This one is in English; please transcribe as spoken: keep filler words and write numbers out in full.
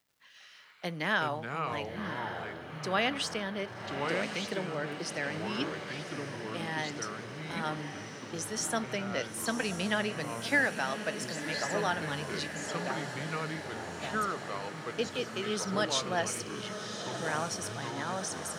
And And now, I'm like, now I'm like, "Do I understand it? do I Do I think it'll understand work? it? Is there a Do need? I think it'll work? Is And there a need? um, is this something that And somebody may not even care um, about, but is is going to this make a whole lot of something money that because you can see somebody value?" may not even Yeah. care about, but It, it's it, gonna it make a is whole much lot of money less because you can see paralysis by value? analysis